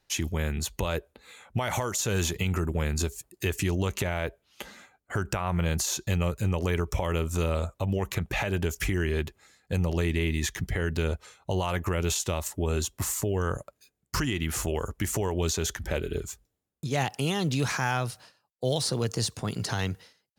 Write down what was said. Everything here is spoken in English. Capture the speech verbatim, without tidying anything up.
she wins. But my heart says Ingrid wins. If if you look at her dominance in the in the later part of the a more competitive period in the late eighties compared to a lot of Greta's stuff was before pre eighty-four, before it was as competitive. Yeah, and you have also at this point in time,